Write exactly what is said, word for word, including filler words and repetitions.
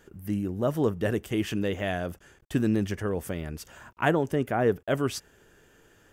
the level of dedication they have to the Ninja Turtle fans. I don't think I have ever